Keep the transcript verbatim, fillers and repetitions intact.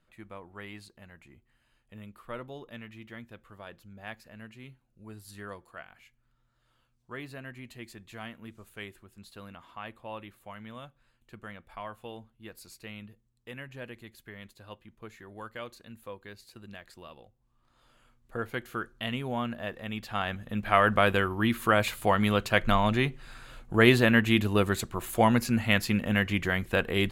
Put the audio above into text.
to you about Raze Energy, an incredible energy drink that provides max energy with zero crash. Raze Energy takes a giant leap of faith with instilling a high-quality formula to bring a powerful, yet sustained, energetic experience to help you push your workouts and focus to the next level. Perfect for anyone at any time, and powered by their Refresh formula technology, Raze Energy delivers a performance-enhancing energy drink that aids